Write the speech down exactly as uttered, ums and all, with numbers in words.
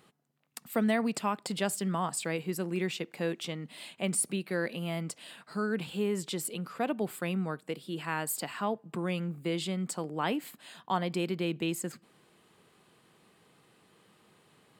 From there, we talked to Justin Moss, right, who's a leadership coach and and speaker, and heard his just incredible framework that he has to help bring vision to life on a day-to-day basis.